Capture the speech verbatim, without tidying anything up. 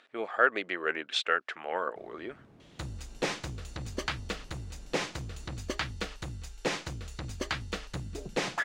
You'll hardly be ready to start tomorrow, will you?